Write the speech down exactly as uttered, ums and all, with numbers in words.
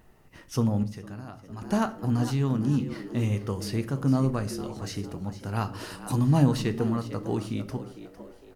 そのお店からまた同じように、えーと、正確なアドバイスが欲しいと思ったら、この前教えてもらったコーヒーと